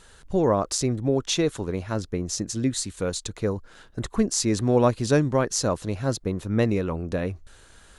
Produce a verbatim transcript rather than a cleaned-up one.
Poor Art seemed more cheerful than he has been since Lucy first took ill, and Quincy is more like his own bright self than he has been for many a long day.